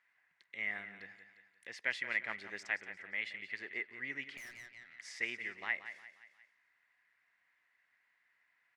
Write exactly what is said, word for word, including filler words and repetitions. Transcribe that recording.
And especially when it comes to this type of information, because it, it really can save your life.